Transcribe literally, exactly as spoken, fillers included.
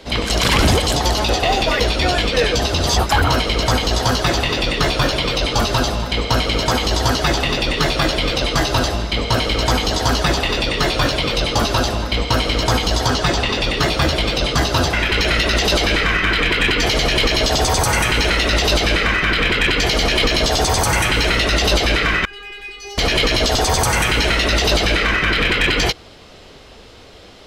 Oh my